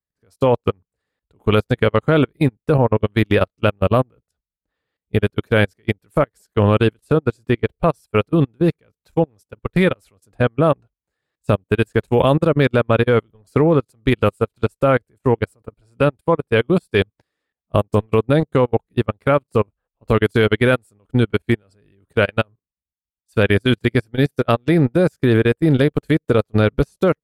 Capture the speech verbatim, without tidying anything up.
staten, då Kolesnikava själv inte har någon vilja att lämna landet. Enligt ukrainska Interfax ska hon ha rivit sönder sitt eget pass för att undvika att tvångsdeporteras från sitt hemland. Samtidigt ska två andra medlemmar i övergångsrådet som bildats efter det starkt ifrågasatta presidentvalet i augusti, Anton Rodnenkov och Ivan Kravtsov, har tagit sig över gränsen och nu befinner sig i Ukraina. Sveriges utrikesminister Ann Linde skriver i ett inlägg på Twitter att hon är bestört